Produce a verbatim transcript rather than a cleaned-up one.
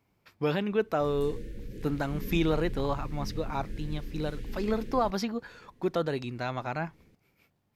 Bahkan gue tahu tentang filler itu, maksud gue artinya filler. Filler tuh apa sih? Gue gue tahu dari Gintama karena